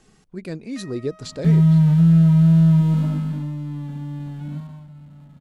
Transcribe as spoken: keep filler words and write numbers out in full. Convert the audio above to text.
we can easily get the staves.